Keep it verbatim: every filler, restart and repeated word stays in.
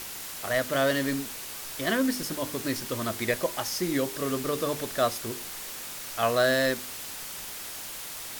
Ale já právě nevím, já nevím, jestli jsem ochotný si toho napít, jako asi jo, pro dobro toho podcastu, ale